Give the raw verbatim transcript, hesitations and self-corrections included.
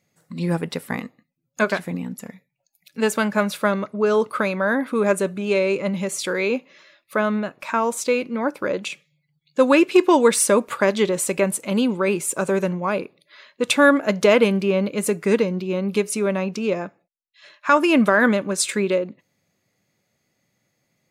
you have a different, okay. different answer. This one comes from Will Kramer, who has a B A in history from Cal State Northridge. The way people were so prejudiced against any race other than white. The term a dead Indian is a good Indian gives you an idea. How the environment was treated.